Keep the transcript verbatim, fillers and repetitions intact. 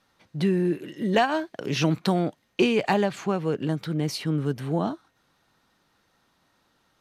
De là, j'entends et à la fois l'intonation de votre voix,